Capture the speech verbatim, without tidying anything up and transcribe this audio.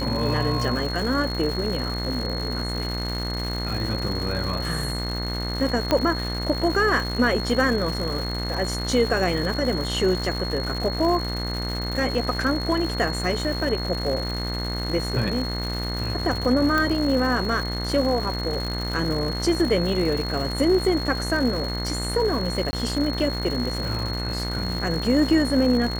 になるんじゃないかなっていうふうには思いますね。ありがとうございます。はい、なんかこ、まあ、ここが、まあ、一番のその中華街の中でも終着というか、ここがやっぱ観光に来たら最初やっぱりここですよね。はい、あとはこの周りには、まあ、四方八方あの地図で見るよりかは全然たくさんの小さなお店がひしめき合ってるんですね。あ、確かに。あのぎゅうぎゅう詰めになっ